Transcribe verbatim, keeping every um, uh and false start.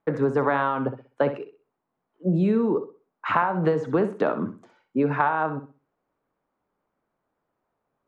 was around, like, you have this wisdom. You have